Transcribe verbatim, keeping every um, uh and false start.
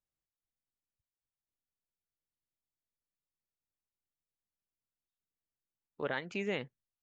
पुरानी चीजें।